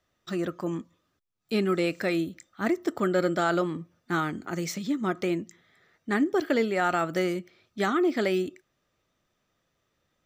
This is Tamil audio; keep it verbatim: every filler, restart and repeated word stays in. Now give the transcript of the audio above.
இருக்கும். என்னுடைய கை அரித்து கொண்டிருந்தாலும் நான் அதை செய்ய மாட்டேன். நண்பர்களில் யாராவது யானைகளை